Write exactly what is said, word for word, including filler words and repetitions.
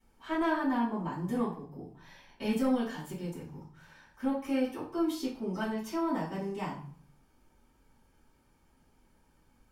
하나하나 한번 만들어보고 애정을 가지게 되고 그렇게 조금씩 공간을 채워나가는 게 아니에요.